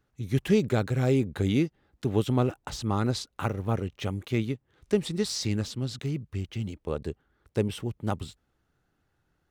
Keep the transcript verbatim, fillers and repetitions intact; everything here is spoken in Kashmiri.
یُتھُے گگرایہ گیہ تہٕ وُزملہٕ اسمانس ارٕ ورٕ چمكییہِ ، تٔمۍ سٕندِس سینس منز گیہ بے چینی پٲدٕ ، تٔمِس ووتھ نبض ۔